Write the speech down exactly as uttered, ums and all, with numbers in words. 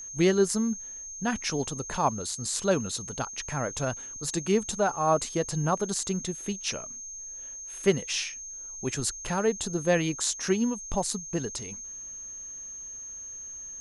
Realism, natural to the calmness and slowness of the Dutch character, was to give to their art yet another distinctive feature, finish, which was carried to the very extreme of possibility.